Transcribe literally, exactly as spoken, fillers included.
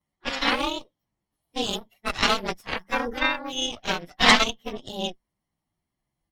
I think that I'm a taco girly and I can eat